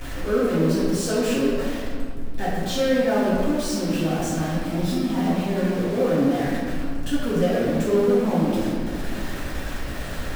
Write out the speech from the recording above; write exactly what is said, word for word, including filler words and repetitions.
Irvin was at the social at the Cherry Valley Parsonage last night, and he had Harriet Warren there. Took her there and drove her home again.